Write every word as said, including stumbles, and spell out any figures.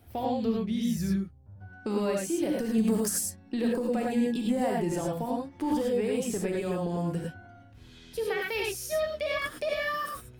Fondant bisous. Voici la Toniebox, le compagnon idéal des enfants pour rêver et se baigner au monde. Tu m'as fait super peur.